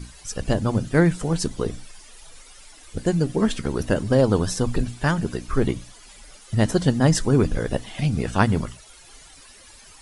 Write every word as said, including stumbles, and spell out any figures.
said Pet Moment very forcibly. But then the worst of it was that Layla was so confoundedly pretty, and had such a nice way with her that hang me if I knew it.